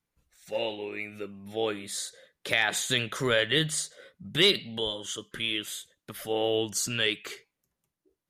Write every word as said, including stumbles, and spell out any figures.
Following the voice casting credits, Big Boss appears before Old Snake.